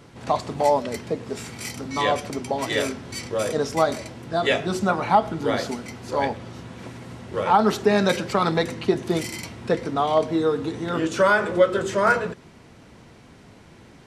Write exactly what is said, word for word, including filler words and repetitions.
toss the ball and they take the, the knob yeah. to the ball yeah. head. Right. And it's like, that, yeah. this never happens right. in the swing. So right. Right. I understand that you're trying to make a kid think, take the knob here and get here. You're trying to, what they're trying to do.